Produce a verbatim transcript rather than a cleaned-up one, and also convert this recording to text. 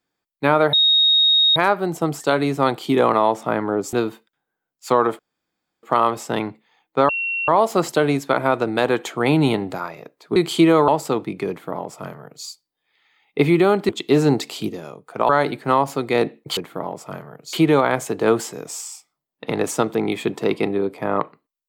Now, there have been some studies on keto and Alzheimer's that have sort of promising, but there are also studies about how the Mediterranean diet, would keto also be good for Alzheimer's? If you don't do which isn't keto, could all right, you can also get good for Alzheimer's. Ketoacidosis, and it's something you should take into account.